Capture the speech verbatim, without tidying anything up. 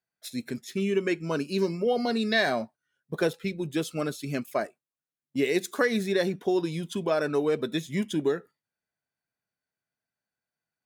to continue to make money, even more money now, because people just want to see him fight. Yeah, it's crazy that he pulled a YouTuber out of nowhere, but this YouTuber